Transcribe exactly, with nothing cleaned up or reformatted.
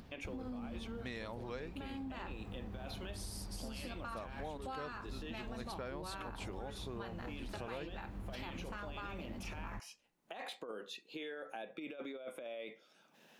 Mais en vrai, enfin, moi en tout cas, de, de mon expérience, quand tu rentres dans le travail, experts here at B W F A